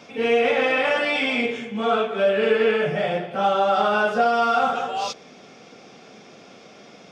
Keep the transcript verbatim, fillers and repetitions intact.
तेरी मगर है ताजा